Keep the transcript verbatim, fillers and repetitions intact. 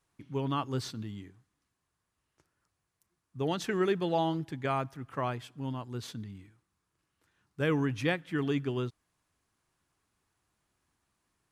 will not listen to you. The ones who really belong to God through Christ will not listen to you. They will reject your legalism.